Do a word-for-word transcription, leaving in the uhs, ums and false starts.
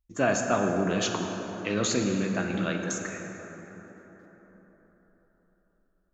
Bizitza ez dago gure esku, edozein unetan hil gaitezke.